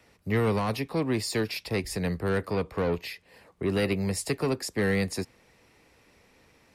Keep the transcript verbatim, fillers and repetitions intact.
Neurological research takes an empirical approach, relating mystical experiences